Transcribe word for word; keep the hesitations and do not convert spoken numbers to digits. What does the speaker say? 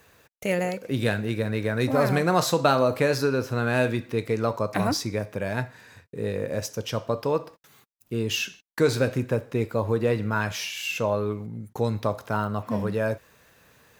Tényleg? Igen, igen, igen. Itt wow. Az még nem a szobával kezdődött, hanem elvitték egy lakatlan Aha. szigetre ezt a csapatot, és közvetítették, ahogy egymással kontaktálnak, hmm. ahogy el...